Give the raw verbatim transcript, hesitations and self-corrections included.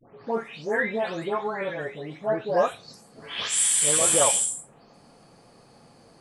Push very gently, don't ram it or anything. You press that, and let go.